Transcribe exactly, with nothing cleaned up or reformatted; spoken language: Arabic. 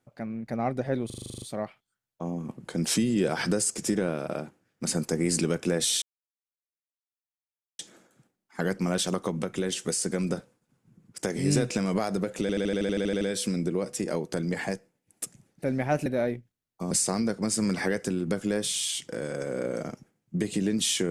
كان كان عرض حلو الصراحة. اه كان في احداث كتيرة، مثلا تجهيز لباكلاش، حاجات ملهاش علاقة بباكلاش بس جامدة، امم تجهيزات لما بعد باكلاش من دلوقتي او تلميحات. تلميحات لده، ايوه. بس عندك مثلا من الحاجات الباكلاش، آه بيكي لينش